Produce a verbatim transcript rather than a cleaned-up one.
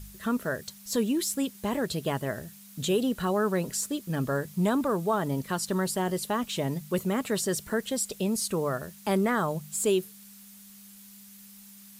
comfort, so you sleep better together. J D Power ranks Sleep Number number one in customer satisfaction with mattresses purchased in-store. And now, save